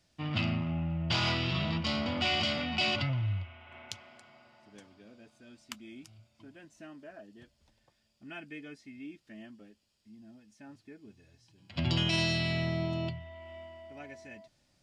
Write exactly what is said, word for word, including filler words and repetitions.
So there we go. That's the O C D. So it doesn't sound bad. It, I'm not a big O C D fan, but you know, it sounds good with this. But like I said,